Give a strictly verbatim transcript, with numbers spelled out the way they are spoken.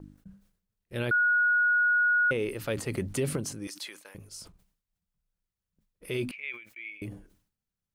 And I if I take a difference of these two things, A K would be